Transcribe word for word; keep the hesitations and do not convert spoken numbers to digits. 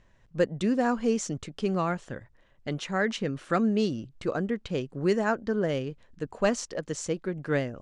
But do thou hasten to King Arthur, and charge him from me to undertake without delay the quest of the Sacred Grail.